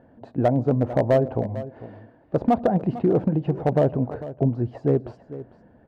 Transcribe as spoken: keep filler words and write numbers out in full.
langsame Verwaltung. Was macht eigentlich die öffentliche Verwaltung, um sich selbst